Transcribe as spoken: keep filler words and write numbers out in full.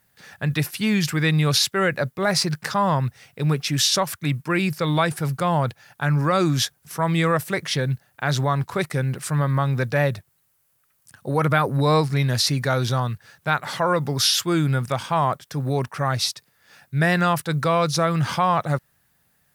and diffused within your spirit a blessed calm in which you softly breathed the life of God and rose from your affliction as one quickened from among the dead. Or what about worldliness, he goes on, that horrible swoon of the heart toward Christ. Men after God's own heart have